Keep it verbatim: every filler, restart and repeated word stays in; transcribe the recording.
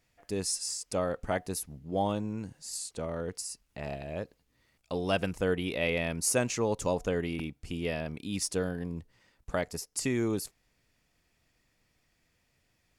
Practice start. Practice one starts at eleven thirty a.m. Central, twelve thirty p.m. Eastern. Practice two is